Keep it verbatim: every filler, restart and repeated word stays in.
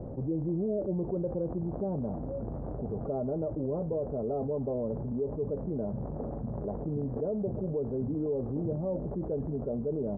Ujenzi huu umekwenda taratibu sana kutokana na uhaba wa wataalamu ambao wanasubiriwa kutoka China, lakini jambo kubwa zaidi lilowazuia hao kufika nchini Tanzania